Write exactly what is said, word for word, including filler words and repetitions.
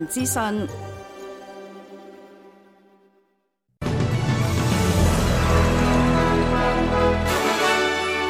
資訊